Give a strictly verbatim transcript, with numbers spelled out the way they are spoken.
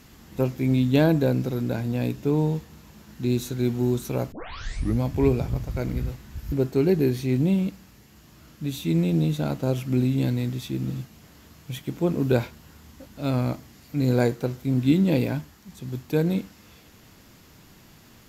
tertingginya dan terendahnya itu di seribu seratus lima puluh lah katakan gitu. Sebetulnya dari sini di sini nih saat harus belinya nih di sini. Meskipun udah uh, nilai tertingginya ya, sebetulnya nih